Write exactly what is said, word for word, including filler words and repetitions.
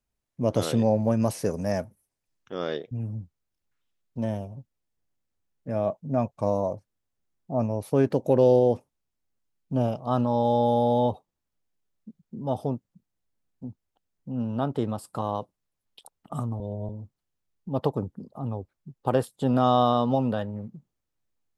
私はい。も思いますよね。はい。うん。ねえ。いや、なんか、あの、そういうところ、ね、あのーまあ、ほん、うん、なんて言いますか、あのーまあ、特に、あの、パレスチナ問題に